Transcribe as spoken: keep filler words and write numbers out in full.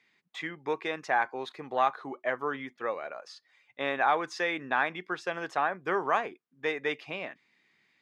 two bookend tackles can block whoever you throw at us. And I would say ninety percent of the time, they're right. They they can.